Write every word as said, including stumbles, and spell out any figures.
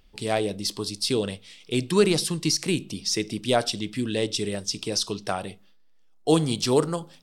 che hai a disposizione e due riassunti scritti se ti piace di più leggere anziché ascoltare. Ogni giorno